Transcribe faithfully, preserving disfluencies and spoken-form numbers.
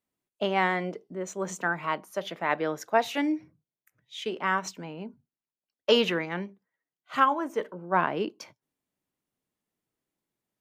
And this listener had such a fabulous question. She asked me, Adrienne, how is it right